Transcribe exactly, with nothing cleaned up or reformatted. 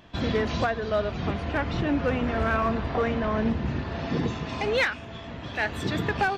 See, there's quite a lot of construction going around, going on. And yeah, that's just about